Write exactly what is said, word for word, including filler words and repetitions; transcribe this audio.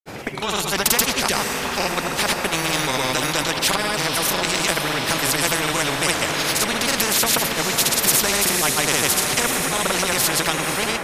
Because the data of what's happening in the world and the child has fully ever encompassed is very well aware. So we did this software which is displaying like this. Everybody else is a kind of